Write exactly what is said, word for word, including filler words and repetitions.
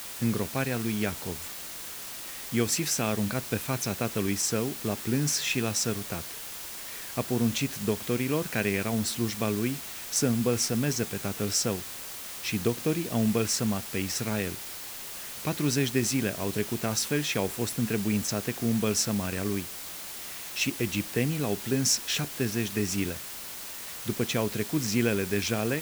Îngroparea lui Iacov. Iosif s-a aruncat pe fața tatălui său, l-a plâns și l-a sărutat. A poruncit doctorilor care erau în slujba lui să îmbălsămeze pe tatăl său și doctorii au îmbălsămat pe Israel. patruzeci de zile au trecut astfel și au fost întrebuințate cu îmbălsămarea lui. Și egiptenii l-au plâns șaptezeci de zile. După ce au trecut zilele de jale,